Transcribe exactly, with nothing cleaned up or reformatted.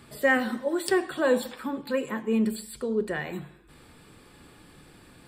They're also closed promptly at the end of the school day.